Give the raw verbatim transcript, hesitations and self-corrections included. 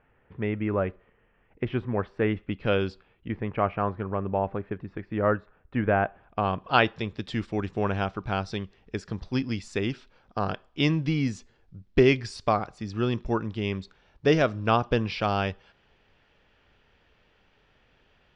maybe like it's just more safe because you think Josh Allen's going to run the ball for like fifty, sixty yards, do that. Um, I think the two forty-four and a half for passing is completely safe. Uh, in these big spots, these really important games, they have not been shy